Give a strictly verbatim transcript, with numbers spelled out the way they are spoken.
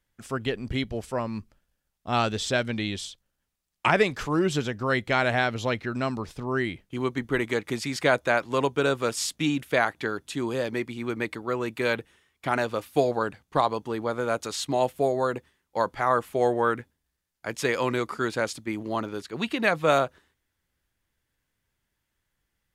for getting people from uh, the seventies. I think Cruz is a great guy to have as like your number three. He would be pretty good because he's got that little bit of a speed factor to him. Maybe he would make a really good kind of a forward, probably, whether that's a small forward or a power forward. I'd say Oneil Cruz has to be one of those guys. We can have uh,